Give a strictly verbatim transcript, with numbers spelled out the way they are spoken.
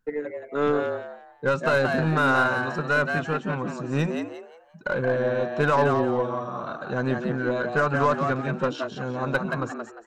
يا اسطى فيلم الناظر ده فيه شوية ممثلين آه، طلعوا آه، يعني في ال- طلعوا دلوقتي جامدين فشخ. يعني عندك أحمد